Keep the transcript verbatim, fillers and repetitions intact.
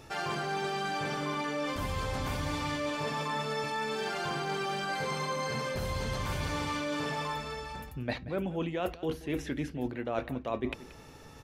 महकमा माहौलियात और safe city smoke radar के मुताबिक